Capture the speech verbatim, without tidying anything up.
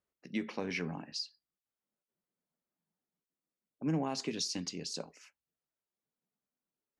that you close your eyes. I'm going to ask you to center yourself.